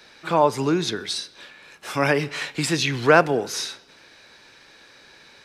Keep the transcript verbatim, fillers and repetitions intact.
He calls losers, right? He says, you rebels.